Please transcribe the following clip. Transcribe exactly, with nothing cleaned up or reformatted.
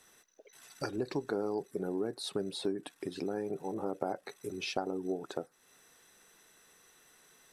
A little girl in a red swimsuit is laying on her back in shallow water.